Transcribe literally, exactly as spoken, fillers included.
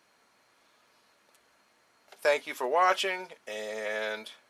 Thank you for watching, and